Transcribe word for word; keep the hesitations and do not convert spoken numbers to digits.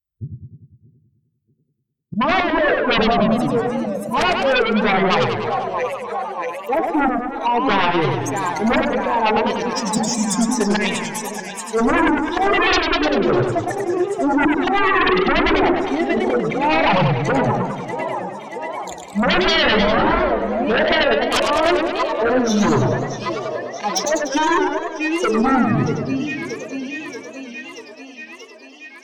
My friends in my life. That's what all God is. And that's what I want to introduce you to tonight. And we're recording together. And we're recording what God has done. My friends, there is all in you. I trust you to move.